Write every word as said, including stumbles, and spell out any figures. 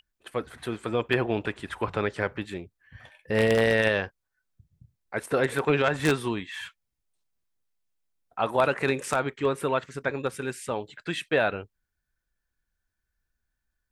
Deixa eu fa- deixa eu fazer uma pergunta aqui, te cortando aqui rapidinho. É, a gente tá a gente tá com o Jorge Jesus. Agora que a gente sabe que o Ancelotti vai ser técnico da seleção, o que que tu espera?